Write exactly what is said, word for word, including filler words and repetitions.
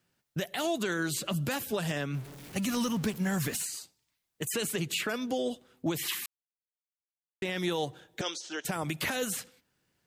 the elders of Bethlehem, they get a little bit nervous. It says they tremble with fear. Samuel comes to their town because